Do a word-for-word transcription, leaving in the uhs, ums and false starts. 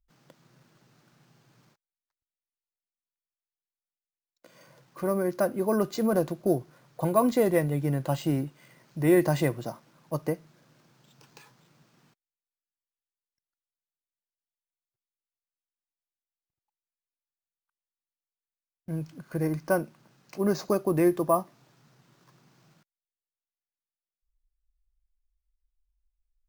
그러면 일단 이걸로 찜을 해두고 관광지에 대한 얘기는 다시 내일 다시 해보자. 어때? 음, 그래. 일단 오늘 수고했고 내일 또 봐.